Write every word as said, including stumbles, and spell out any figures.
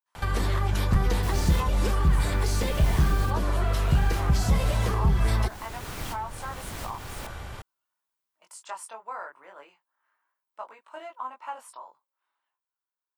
It's just a word, really, but we put it on a pedestal.